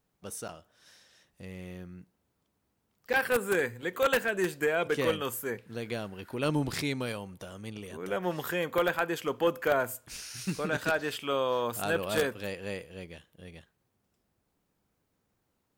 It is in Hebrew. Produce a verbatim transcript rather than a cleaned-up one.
בשר. ככה זה, לכל אחד יש דעה בכל נושא. לגמרי, כולם מומחים היום, תאמין לי. כולם מומחים, כל אחד יש לו פודקאסט, כל אחד יש לו סנאפצ'אט. רגע, רגע.